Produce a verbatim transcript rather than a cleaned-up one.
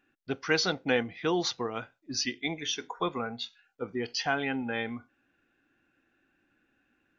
The present name Hillsborough is the English equivalent of the Italian name